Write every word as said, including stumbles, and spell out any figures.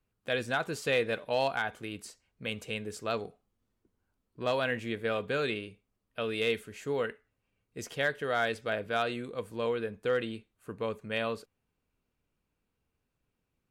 That is not to say that all athletes maintain this level. Low energy availability, L E A for short, is characterized by a value of lower than thirty for both males.